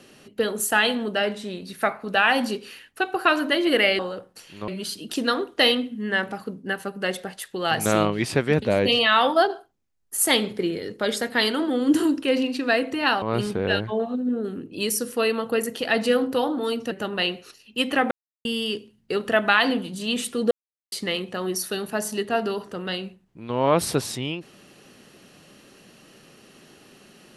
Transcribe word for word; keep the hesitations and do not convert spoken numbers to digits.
pensar em mudar de, de faculdade foi por causa das greves, que não tem na, na faculdade particular, assim. Não, isso é verdade. Tem aula sempre. Pode estar caindo o mundo que a gente vai ter aula. Nossa, é. Então, isso foi uma coisa que adiantou muito também. E, traba e eu trabalho de dia e estudo à noite, né? Então, isso foi um facilitador também. Nossa, sim.